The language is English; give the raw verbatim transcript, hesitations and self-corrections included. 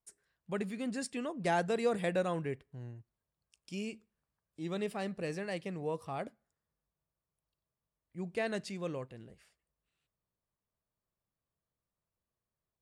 but if you can just, you know, gather your head around it, hmm. ki even if I'm present, I can work hard, you can achieve a lot in life.